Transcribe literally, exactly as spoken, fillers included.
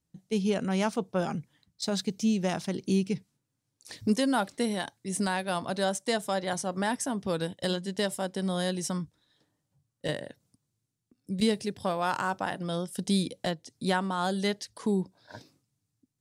det her, når jeg får børn, så skal de i hvert fald ikke. Men det er nok det her, vi snakker om, og det er også derfor, at jeg er så opmærksom på det, eller det er derfor, at det er noget, jeg ligesom øh, virkelig prøver at arbejde med, fordi at jeg meget let kunne